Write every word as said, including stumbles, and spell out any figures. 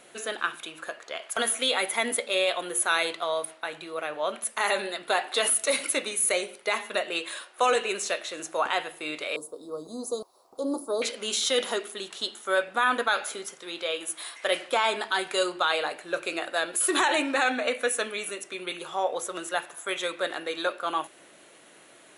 after you've cooked it. Honestly, I tend to err on the side of I do what I want, um, but just to be safe, definitely follow the instructions for whatever food it is that you are using. In the fridge, these should hopefully keep for around about two to three days. But again, I go by like looking at them, smelling them. If for some reason it's been really hot or someone's left the fridge open and they look gone off